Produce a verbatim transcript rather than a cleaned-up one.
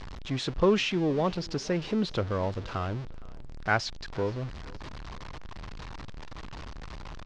"Do you suppose she will want us to say hymns to her all the time?" asked Clover.